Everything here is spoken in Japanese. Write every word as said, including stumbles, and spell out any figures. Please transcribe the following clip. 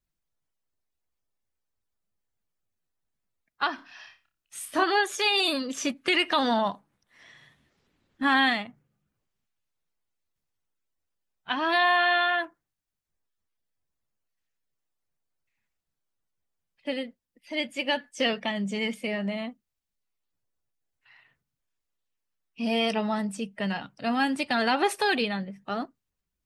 あ、そのシーン知ってるかも。はい。あー、それ、すれ違っちゃう感じですよね。へえ、ロマンチックな。ロマンチックなラブストーリーなんですか？